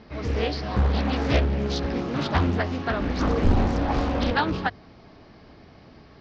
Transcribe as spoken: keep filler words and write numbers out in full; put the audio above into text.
vocês e dizer-lhes que não estamos aqui para vos dizer isso. E vamos fazer